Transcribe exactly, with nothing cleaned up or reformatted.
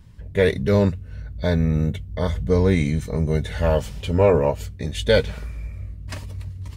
get it done, and I believe I'm going to have tomorrow off instead.